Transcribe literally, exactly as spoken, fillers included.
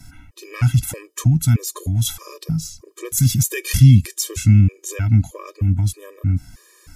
Die Nachricht vom Tod seines Großvaters und plötzlich ist der Krieg zwischen Serben, Kroaten und Bosniern